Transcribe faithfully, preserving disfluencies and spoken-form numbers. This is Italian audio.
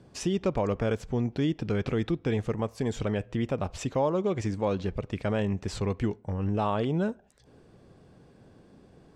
Sito paolo perez punto it, dove trovi tutte le informazioni sulla mia attività da psicologo, che si svolge praticamente solo più online.